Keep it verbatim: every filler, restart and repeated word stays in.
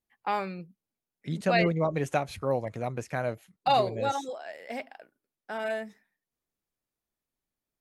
Um, you tell but, me when you want me to stop scrolling, because I'm just kind of. Oh doing this. well, uh,